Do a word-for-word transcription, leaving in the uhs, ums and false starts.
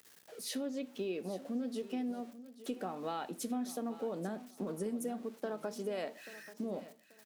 正直もうこの受験の期間は一番下の子なもう全然ほったらかしで、も